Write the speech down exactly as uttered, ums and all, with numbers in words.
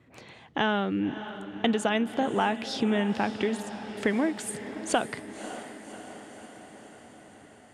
Um, and designs that lack human factors frameworks suck.